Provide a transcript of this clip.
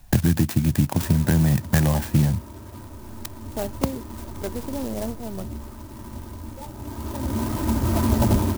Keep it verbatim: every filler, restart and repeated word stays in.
Desde chiquitico siempre me, me lo hacían. ¿Sabes qué? Creo que se lo dieron como...